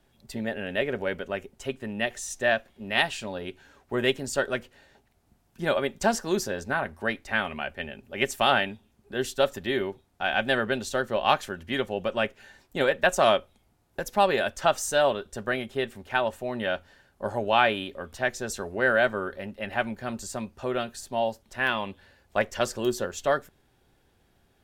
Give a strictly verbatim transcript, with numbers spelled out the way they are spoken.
to be meant in a negative way, but like take the next step nationally where they can start, like, you know, I mean, Tuscaloosa is not a great town in my opinion. Like, it's fine. There's stuff to do. I, I've never been to Starkville. Oxford's beautiful, but like, you know, it, that's a that's probably a tough sell to, to bring a kid from California or Hawaii or Texas or wherever and, and have them come to some podunk small town like Tuscaloosa or Starkville.